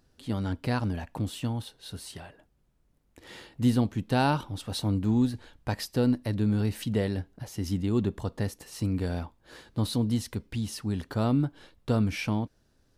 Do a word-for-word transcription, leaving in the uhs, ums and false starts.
qui en incarne la conscience sociale. Dix ans plus tard, en soixante-douze, Paxton est demeuré fidèle à ses idéaux de protest singer. Dans son disque Peace Will Come, Tom chante